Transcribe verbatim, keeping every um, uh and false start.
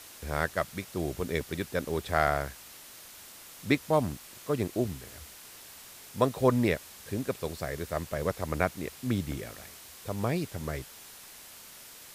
หากับบิ๊กตู่พลเอกประยุทธ์จันทร์โอชาบิ๊กป้อมก็ยังอุ้มนะครับบางคนเนี่ยถึงกับสงสัยด้วยซ้ำไปว่าธรรมนัสเนี่ยมีดีอะไรทำไมทำไม